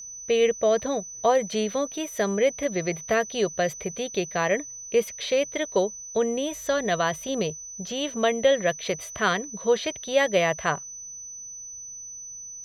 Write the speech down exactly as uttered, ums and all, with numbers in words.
पेड़ पौधों और जीवों की समृद्ध विविधता की उपस्थिति के कारण इस क्षेत्र को उन्नीस सौ नवासी में जीवमंडल रक्षित स्थान घोषित किया गया था।